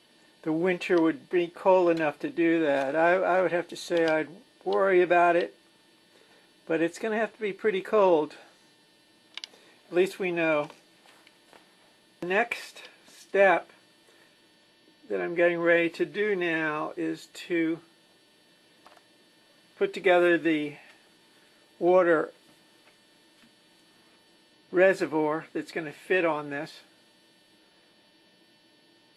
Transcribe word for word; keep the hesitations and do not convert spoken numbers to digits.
the winter would be cold enough to do that. I, I would have to say I'd worry about it, but it's going to have to be pretty cold. At least we know. The next step that I'm getting ready to do now is to put together the water reservoir that's going to fit on this.